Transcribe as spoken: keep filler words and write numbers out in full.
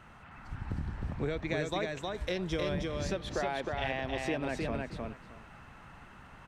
We hope you guys, hope like, you guys like, enjoy, enjoy subscribe, subscribe, and we'll see you on the next one.